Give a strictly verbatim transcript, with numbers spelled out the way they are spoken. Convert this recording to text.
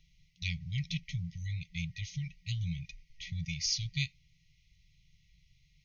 I wanted to bring a different element to the circuit.